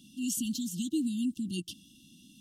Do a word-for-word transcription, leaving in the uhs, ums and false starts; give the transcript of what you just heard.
The essentials you'll be wearing for vacation.